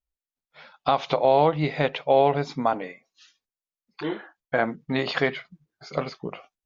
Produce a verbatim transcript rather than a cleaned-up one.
After all, he had all his money. Hm? Ähm, nee, ich red. Ist alles gut.